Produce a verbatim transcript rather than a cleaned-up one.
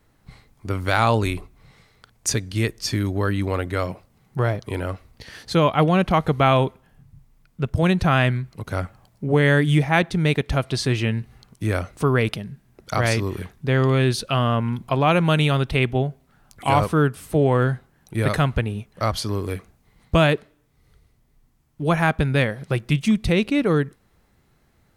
the valley to get to where you want to go. Right. You know? So I want to talk about the point in time okay. where you had to make a tough decision yeah. for Raycon. Absolutely. Right? There was um, a lot of money on the table yep. offered for yep. the company. Absolutely. But what happened there? Like, did you take it or...